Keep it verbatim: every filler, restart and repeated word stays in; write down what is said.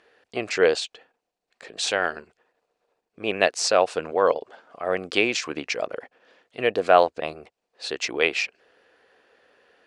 interest, concern mean that self and world are engaged with each other in a developing situation.